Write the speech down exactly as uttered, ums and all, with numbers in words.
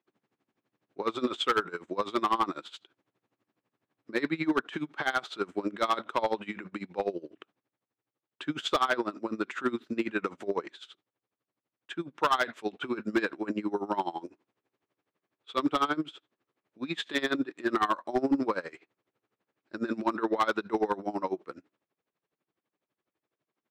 wasn't assertive, wasn't honest. Maybe you were too passive when God called you to be bold, too silent when the truth needed a voice, too prideful to admit when you were wrong. Sometimes we stand in our own way and then wonder why the door won't open.